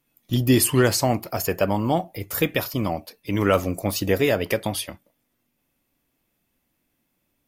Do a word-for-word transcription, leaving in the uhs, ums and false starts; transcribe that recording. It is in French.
L'idée sous-jacente à cet amendement est très pertinente et nous l'avons considérée avec attention.